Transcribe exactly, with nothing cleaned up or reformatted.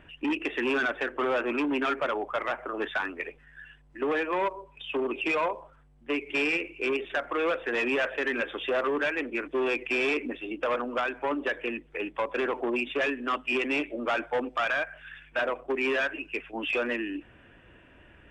y que se le iban a hacer pruebas de luminol para buscar rastros de sangre. Luego surgió de que esa prueba se debía hacer en la sociedad rural en virtud de que necesitaban un galpón, ya que el, el potrero judicial no tiene un galpón para dar oscuridad y que funcione el